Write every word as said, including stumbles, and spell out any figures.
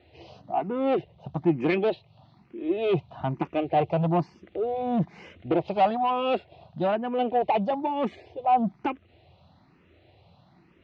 Aduh, seperti jering bos. Ih, hantakan tarikannya bos. Uh, berat sekali bos. Jalannya melengkung tajam bos. Mantap.